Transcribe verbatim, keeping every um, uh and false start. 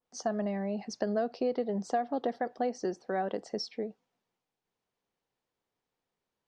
Seminary has been located in several different places throughout its history.